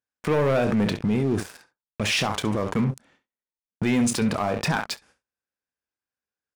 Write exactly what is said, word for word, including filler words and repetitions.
Flora admitted me with a shout of welcome the instant I tapped.